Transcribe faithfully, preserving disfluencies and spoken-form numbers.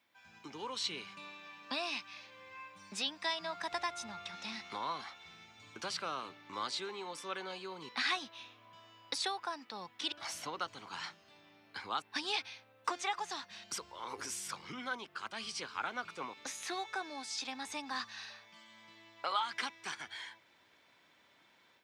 ドロシー。ええ、人海の方たちの拠点。ああ、確か魔獣に襲われないように。はい、召喚とキリ。そうだったのか。わいえ、こちらこそ。そそんなに肩肘張らなくても。そうかもしれませんが。分かった。